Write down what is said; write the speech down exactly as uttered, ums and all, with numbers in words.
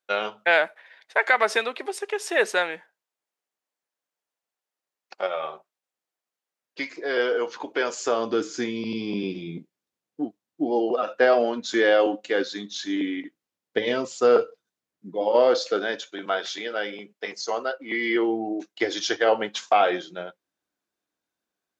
É. é. Você acaba sendo o que você quer ser, sabe? É. Que, é, eu fico pensando assim, o, o, até onde é o que a gente pensa, gosta, né? Tipo, imagina e intenciona, e o que a gente realmente faz, né?